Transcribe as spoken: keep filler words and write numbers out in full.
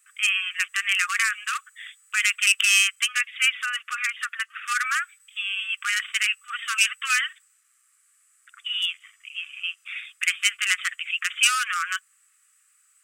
eh, la están elaborando para que el que tenga acceso después a esa plataforma y pueda hacer el curso virtual y, y presente la certificación o no